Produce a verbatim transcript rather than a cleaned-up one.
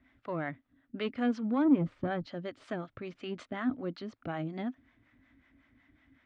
For, because what is such of itself precedes that which is by another.